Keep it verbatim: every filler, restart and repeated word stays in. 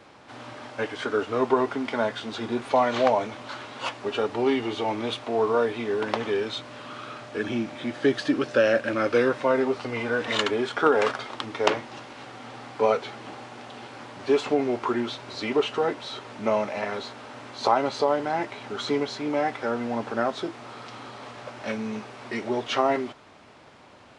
making sure there's no broken connections. He did find one, which I believe is on this board right here, and it is. And he, he fixed it with that, and I verified it with the meter, and it is correct, okay? But this one will produce zebra stripes, known as CymaCymac, or CymaCymac, however you want to pronounce it. And it will chime